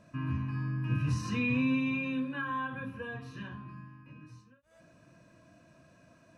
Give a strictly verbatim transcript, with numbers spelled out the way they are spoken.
If you see my reflection